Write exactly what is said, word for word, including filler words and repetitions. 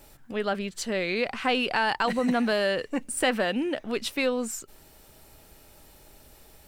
We love you too. Hey, uh, album number seven, which feels